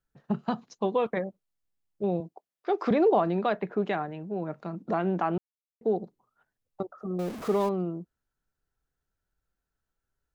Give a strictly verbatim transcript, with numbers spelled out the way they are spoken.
저걸 배워. 어, 그냥 그리는 거 아닌가 했더니 그게 아니고 약간 난, 난고 그, 그런